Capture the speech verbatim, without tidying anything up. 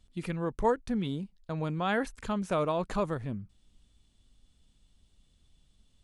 You can report to me, and when Myrth comes out I'll cover him.